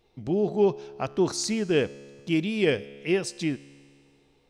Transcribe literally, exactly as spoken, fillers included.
Burgo, a torcida queria este